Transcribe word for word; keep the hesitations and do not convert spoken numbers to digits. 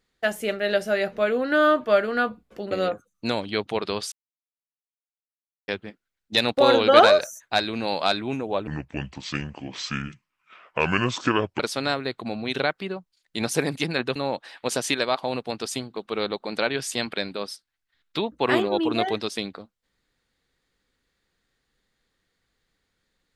sea, siempre los audios por uno, por uno punto Eh, dos. no, yo por dos. Fíjate. Ya no puedo ¿Por volver al, dos? al uno, al uno o al uno punto cinco, sí. A menos que la persona hable como muy rápido y no se le entiende el dos, no, o sea, sí le bajo a uno punto cinco, pero lo contrario siempre en dos. ¿Tú por Ay, uno o por mira. uno punto cinco?